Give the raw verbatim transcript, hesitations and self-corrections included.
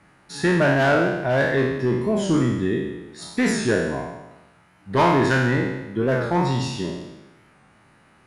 sémanal a été consolidé spécialement dans les années de la transition.